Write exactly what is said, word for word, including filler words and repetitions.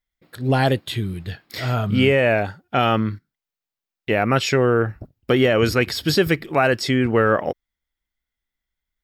latitude. Um, yeah. Um, yeah, I'm not sure. But yeah, it was like specific latitude where